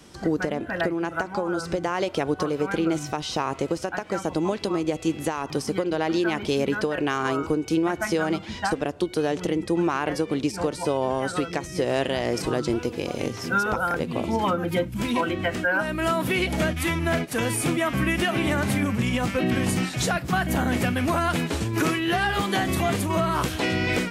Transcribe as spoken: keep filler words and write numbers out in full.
Cutere, con un attacco a un ospedale che ha avuto le vetrine sfasciate. Questo attacco è stato molto mediatizzato, secondo la linea che ritorna in continuazione, soprattutto dal trentuno marzo, col discorso sui casseur e sulla gente che spacca le cose.